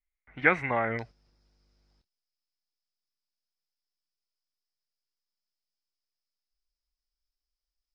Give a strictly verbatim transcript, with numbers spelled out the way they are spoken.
Я знаю.